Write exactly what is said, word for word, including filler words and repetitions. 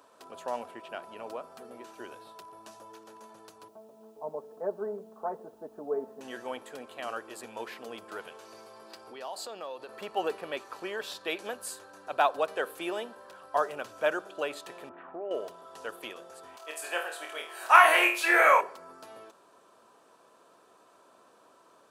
What's wrong with reaching out? You know what? We're going to get through this. Almost every crisis situation you're going to encounter is emotionally driven. We also know that people that can make clear statements about what they're feeling are in a better place to control their feelings. It's the difference between, I hate you!